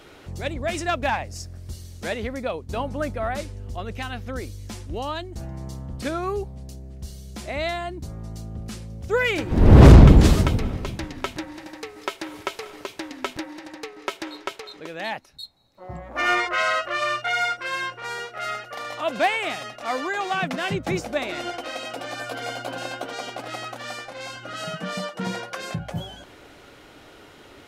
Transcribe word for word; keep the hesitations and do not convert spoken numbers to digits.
Ready? Raise it up, guys. Ready? Here we go. Don't blink, all right? On the count of three. One, two, and three. Look at that. A band, a real live ninety piece band.